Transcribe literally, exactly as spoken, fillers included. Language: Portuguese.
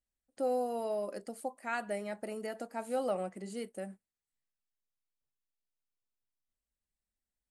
Tô, eu tô focada em aprender a tocar violão, acredita?